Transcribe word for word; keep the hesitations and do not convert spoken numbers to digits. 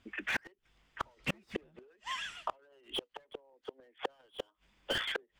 C'est très tranquille, tu veux. Allez, j'attends ton, ton message. Merci.